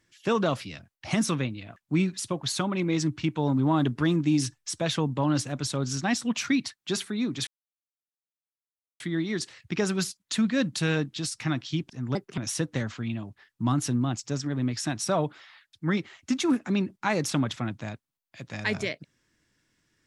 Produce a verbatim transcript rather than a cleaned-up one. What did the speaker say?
Philadelphia, Pennsylvania. We spoke with so many amazing people, and we wanted to bring these special bonus episodes as a nice little treat just for you, just for your ears, because it was too good to just kind of keep and let kind of sit there for, you know, months and months. It doesn't really make sense. So Marie, did you, I mean, I had so much fun at that, at that. I uh, did.